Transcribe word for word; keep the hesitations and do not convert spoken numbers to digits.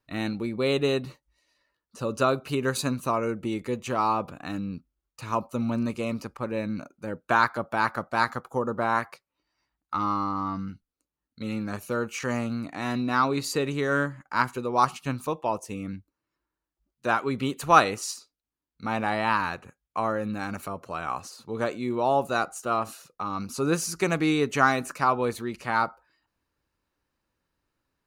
And we waited till Doug Peterson thought it would be a good job and to help them win the game to put in their backup, backup, backup quarterback, um, meaning their third string. And now we sit here after the Washington football team that we beat twice, might I add, are in the N F L playoffs. We'll get you all of that stuff. Um, so this is going to be a Giants-Cowboys recap.